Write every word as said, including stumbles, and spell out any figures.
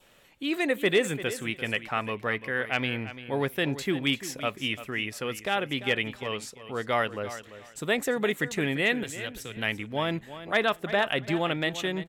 Even if it isn't this weekend at Combo Breaker, I mean, we're within two weeks of E three, so it's got to be getting close regardless. So thanks everybody for tuning in. This is episode ninety-one. Right off the bat, I do want to mention